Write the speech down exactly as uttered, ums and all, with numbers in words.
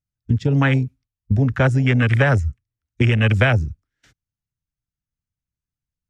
în cel mai bun caz îi enervează. Îi enervează.